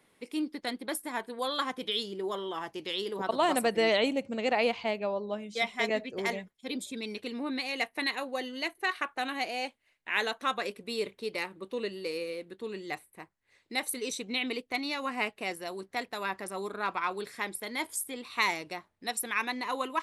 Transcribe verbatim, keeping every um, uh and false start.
لك انت انت بس هت والله هتدعي لي، والله هتدعي لي والله انا وهتتبسطي. بدعي لك من غير اي حاجه، والله مش يا محتاجه حبيبة قلبي ما تقولي. تحرمش منك. المهم ايه، لفنا اول لفة حطيناها ايه على طبق كبير كده بطول ال- بطول اللفة. نفس الاشي بنعمل التانية وهكذا، والتالتة وهكذا، والرابعة والخامسة نفس الحاجة، نفس ما عملنا اول واحدة.